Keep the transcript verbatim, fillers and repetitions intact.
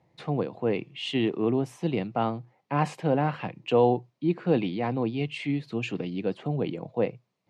村委会是俄罗斯联邦阿斯特拉罕州伊克里亚诺耶区所属的一个村委员会。